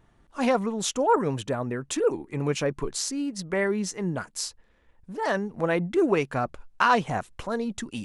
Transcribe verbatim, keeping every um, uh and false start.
I have little storerooms down there, too, in which I put seeds, berries, and nuts. Then, when I do wake up, I have plenty to eat.